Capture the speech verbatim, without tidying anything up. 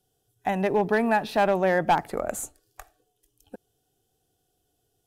and it will bring that shadow layer back to us.